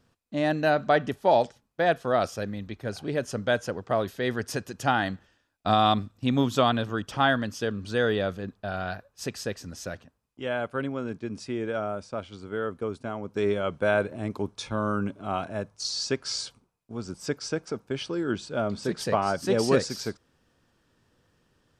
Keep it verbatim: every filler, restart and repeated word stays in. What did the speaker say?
and uh, by default, bad for us. I mean, because we had some bets that were probably favorites at the time. Um, he moves on as retirement, Zverev, in uh, six six in the second. Yeah, for anyone that didn't see it, uh, Sasha Zverev goes down with a uh, bad ankle turn uh, at six. Was it six six officially or um, six, six five? Six, yeah, it was six six.